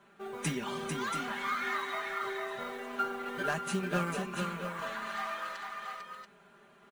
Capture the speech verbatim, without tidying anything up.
Dia, dia, dia. Latin girl.